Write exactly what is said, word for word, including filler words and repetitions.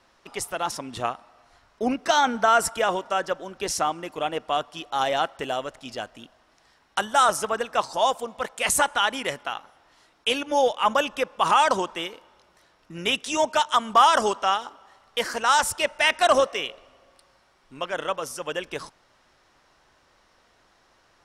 किस तरह समझा, उनका अंदाज क्या होता जब उनके सामने कुरान पाक की आयात तिलावत की जाती, अल्लाह अज़्ज़ व जल का खौफ उन पर कैसा तारी रहता, इल्म व अमल के पहाड़ होते, नेकियों का अंबार होता, इखलास के पैकर होते, मगर रब अज़्ज़ व जल के